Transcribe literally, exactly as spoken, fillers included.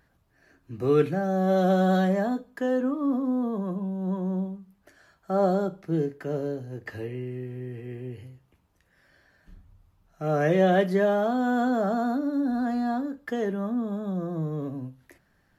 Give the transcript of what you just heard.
बुलाया करूं आपका घर है, आया जाया करूं